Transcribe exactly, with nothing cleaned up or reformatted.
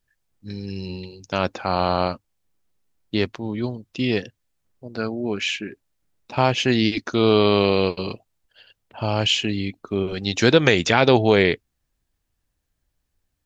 嗯，那它也不用电，放在卧室。它是一个，它是一个，你觉得每家都会